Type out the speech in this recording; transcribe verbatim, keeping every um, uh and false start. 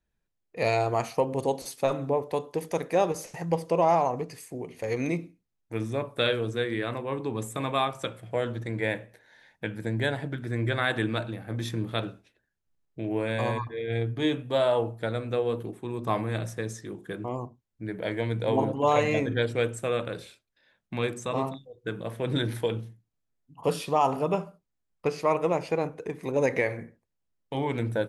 آه، مع شوية بطاطس، فاهم بقى، بتقعد تفطر كده. بس أحب أفطره على عربية الفول، فاهمني؟ بالظبط، ايوه زي انا برضو، بس انا بقى عكسك في حوار البتنجان. البتنجان احب البتنجان عادي المقلي، ما احبش المخلل. اه. وبيض بقى والكلام دوت، وفول وطعمية اساسي وكده. اه. نبقى جامد قوي، برضه بقى ونشرب بعد إيه؟ كده شوية سلطة، مية سلطة، اه. تبقى فل الفل. نخش بقى على الغدا. نخش بقى على الغدا عشان أنت في الغدا جامد. قول انت